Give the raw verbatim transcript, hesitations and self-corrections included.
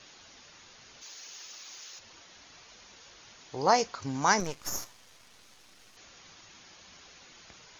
лайк мамикс